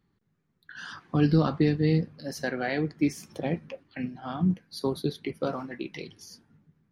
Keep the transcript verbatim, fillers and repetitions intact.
Although Abiy survived this threat unharmed, sources differ on the details.